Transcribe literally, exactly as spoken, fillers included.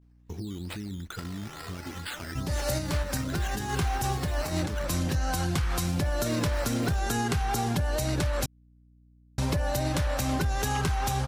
Erholung sehen können, war die Entscheidung.